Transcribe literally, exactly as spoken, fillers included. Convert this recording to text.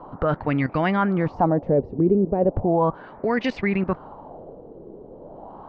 book when you're going on your summer trips, reading by the pool, or just reading before